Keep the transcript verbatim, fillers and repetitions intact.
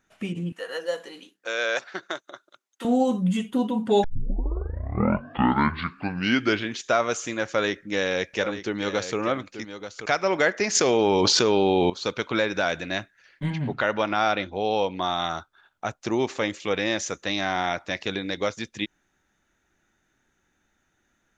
Pirita da Triri. É. Tudo, de tudo um pouco. De comida, a gente tava assim, né? Falei é, que era um tour meio gastronômico. Cada lugar tem seu, seu, sua peculiaridade, né? Uhum. Tipo, o carbonara em Roma, a trufa em Florença, tem, a, tem aquele negócio de trigo.